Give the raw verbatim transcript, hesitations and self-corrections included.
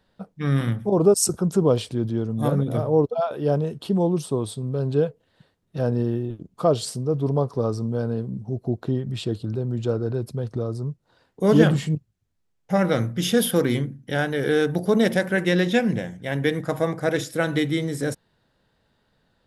Hmm, Orada sıkıntı başlıyor diyorum ben. Ha, anladım. orada yani kim olursa olsun bence yani karşısında durmak lazım. Yani hukuki bir şekilde mücadele etmek lazım diye Hocam, düşün. pardon, bir şey sorayım. Yani e, bu konuya tekrar geleceğim de. Yani benim kafamı karıştıran dediğiniz